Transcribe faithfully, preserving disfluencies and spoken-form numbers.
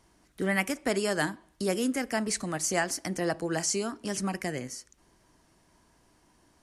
Durant aquest període hi hagué intercanvis comercials entre la població i els mercaders.